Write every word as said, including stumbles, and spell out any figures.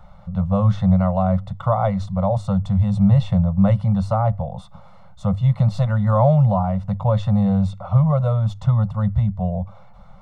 devotion in our life to Christ, but also to his mission of making disciples. So if you consider your own life, the question is, who are those two or three people